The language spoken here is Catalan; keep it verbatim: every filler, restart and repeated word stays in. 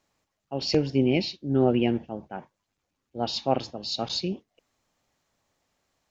Els seus diners no havien faltat; l'esforç del soci